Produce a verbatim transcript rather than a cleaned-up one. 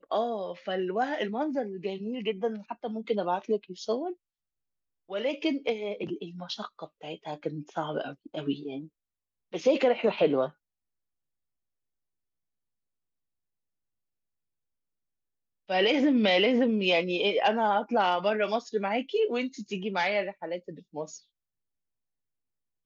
اه فالوه... المنظر جميل جدا، حتى ممكن ابعت لك الصور. ولكن آه، ال- المشقة بتاعتها كانت صعبة قوي قوي يعني. بس هي كانت رحلة حلوة. فلازم لازم يعني إيه، انا اطلع بره مصر معاكي وانت تيجي معايا الرحلات اللي في مصر.